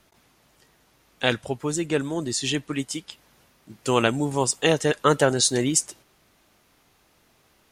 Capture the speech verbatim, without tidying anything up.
Elle propose également des sujets politiques dans la mouvance internationaliste.